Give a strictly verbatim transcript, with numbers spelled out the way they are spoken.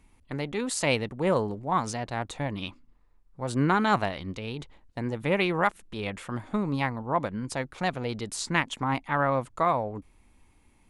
And they do say that Will was at our tourney. Was none other, indeed, than the very rough beard from whom young Robin so cleverly did snatch my arrow of gold.